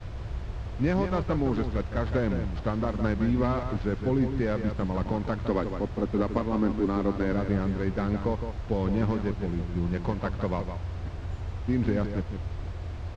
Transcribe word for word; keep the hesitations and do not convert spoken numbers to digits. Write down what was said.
Nehoda sa môže stať každému. Štandardné býva, že polícia by sa mala kontaktovať. Podpredseda parlamentu Národnej rady Andrej Danko po nehode políciu nekontaktoval. Tým, že jasne